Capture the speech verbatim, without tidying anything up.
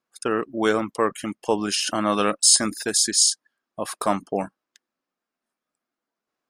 Thereafter, William Perkin published another synthesis of camphor.